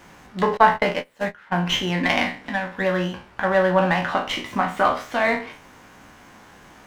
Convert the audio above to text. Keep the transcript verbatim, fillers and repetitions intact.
look like they get so crunchy in there, and I really I really want to make hot chips myself. So